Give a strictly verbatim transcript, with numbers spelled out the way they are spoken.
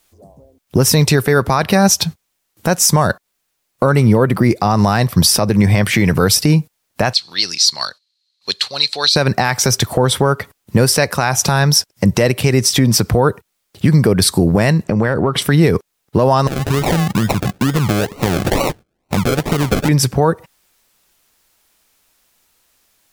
Listening to your favorite podcast? That's smart. Earning your degree online from Southern New Hampshire University? That's really smart. With twenty-four seven access to coursework, no set class times, and dedicated student support, you can go to school when and where it works for you. Low online tuition means you can even do it home. And dedicated student support